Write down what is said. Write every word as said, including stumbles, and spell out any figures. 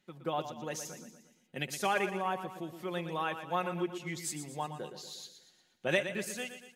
of God's blessing, an exciting life, a fulfilling life, one in which you see wonders. But that decision